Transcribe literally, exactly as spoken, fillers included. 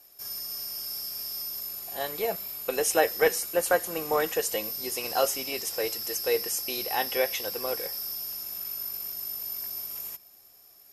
And yeah, but let's, like, let's, let's write something more interesting using an L C D display to display the speed and direction of the motor.